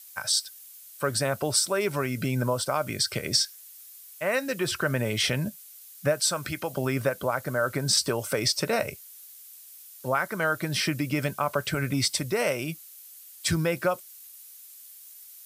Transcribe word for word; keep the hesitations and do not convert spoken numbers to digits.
past. For example, slavery being the most obvious case, and the discrimination that some people believe that Black Americans still face today. Black Americans should be given opportunities today to make up